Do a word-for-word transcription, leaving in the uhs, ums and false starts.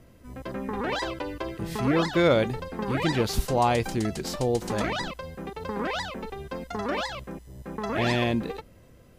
If you're good, you can just fly through this whole thing. And